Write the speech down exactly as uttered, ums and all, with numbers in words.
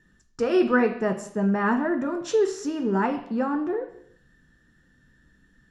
Daybreak that's the matter. Don't you see light yonder?